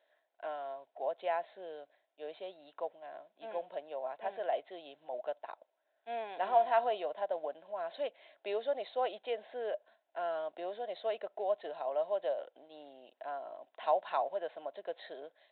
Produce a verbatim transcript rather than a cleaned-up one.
呃国家是有一些移工啊，移工朋友啊，嗯、他是来自于某个岛，嗯，然后他会有他的文化，所以比如说你说一件事，呃，比如说你说一个锅子好了，或者你呃逃跑或者什么这个词，